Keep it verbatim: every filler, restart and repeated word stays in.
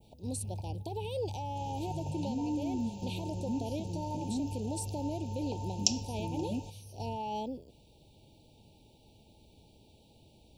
مسبقا. طبعا آه هذا كله بعدين نحرك الطريقة بشكل مستمر بالمنطقة يعني آه